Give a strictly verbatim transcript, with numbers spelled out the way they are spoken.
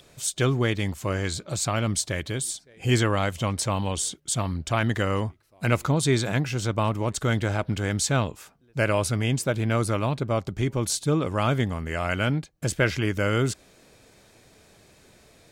still waiting for his asylum status. He's arrived on Samos some time ago, and of course he's anxious about what's going to happen to himself. That also means that he knows a lot about the people still arriving on the island, especially those